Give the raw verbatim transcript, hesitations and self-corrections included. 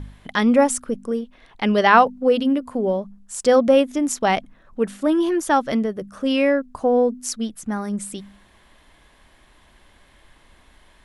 undress quickly, and without waiting to cool, still bathed in sweat, would fling himself into the clear, cold, sweet-smelling sea.